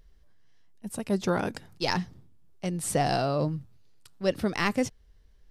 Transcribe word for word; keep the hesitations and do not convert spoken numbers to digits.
It's like a drug. Yeah. And so went from academic